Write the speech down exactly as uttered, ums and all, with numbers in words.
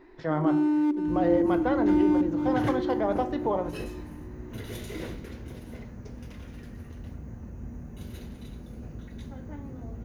מתן, אני זוכר נכון, יש לך גם אתה סיפור על זה.